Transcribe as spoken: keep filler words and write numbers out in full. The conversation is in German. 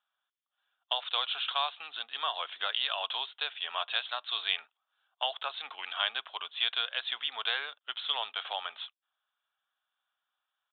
Auf deutschen Straßen sind immer häufiger E-Autos der Firma Tesla zu sehen. Auch das in Grünheide produzierte S U V-Modell Y Performance.